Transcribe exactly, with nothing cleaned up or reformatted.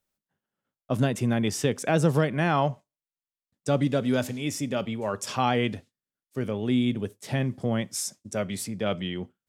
of nineteen ninety-six. As of right now, W W F and E C W are tied for the lead with ten points. W C W